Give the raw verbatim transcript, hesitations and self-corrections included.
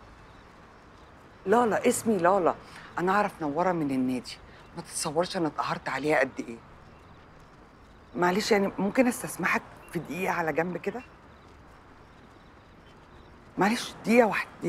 لالا، اسمي لالا. انا اعرف نوره من النادي، ما تتصورش انا اتقهرت عليها قد ايه. معلش يعني ممكن استسمحك في دقيقه على جنب كده؟ معلش دقيقه واحده.